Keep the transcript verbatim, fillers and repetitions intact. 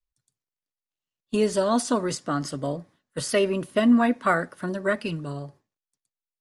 He is also responsible for saving Fenway Park from the wrecking ball.